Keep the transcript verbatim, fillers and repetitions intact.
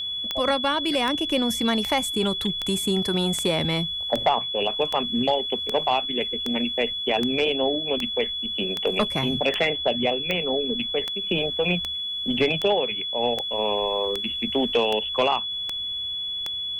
Probabile anche che non si manifestino tutti i sintomi insieme. Esatto, la cosa molto probabile è che si manifesti almeno uno di questi sintomi. Okay. In presenza di almeno uno di questi sintomi, i genitori o uh, l'istituto scolastico